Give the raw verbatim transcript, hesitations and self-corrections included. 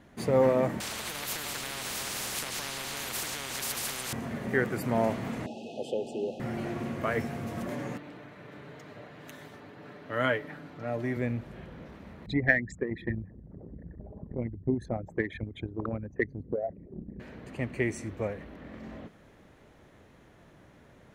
So, uh, here at this mall, I'll show it to you. Bye. Alright, we're now leaving Jihang Station, going to Busan Station, which is the one that takes us back to Camp Casey, but